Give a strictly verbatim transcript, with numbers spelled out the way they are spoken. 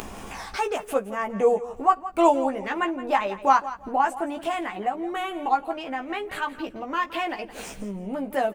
ให้เด็กฝึกงานดูว่ากรูเนี่ยนะมันใหญ่กว่าบอสคนนี้แค่ไหนแล้วแม่งบอสคนนี้นะแม่งทำผิดมามากแค่ไหนมึงเจอ